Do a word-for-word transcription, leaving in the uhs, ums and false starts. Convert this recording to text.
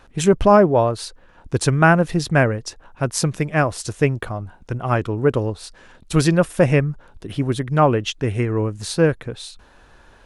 His reply was that a man of his merit had something else to think on than idle riddles. 'Twas enough for him that he was acknowledged the hero of the circus.